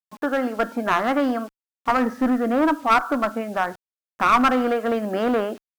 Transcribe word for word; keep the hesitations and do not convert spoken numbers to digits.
மொட்டுகள் இவற்றின் அழகையும் அவள் சிறிது நேரம் பார்த்து மகிழ்ந்தாள். தாமரை இலைகளின் மேலே